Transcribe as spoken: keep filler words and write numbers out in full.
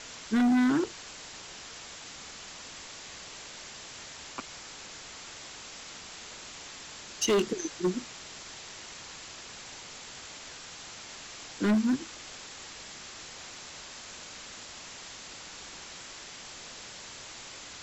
Uh-huh. Sí, claro. Ujú.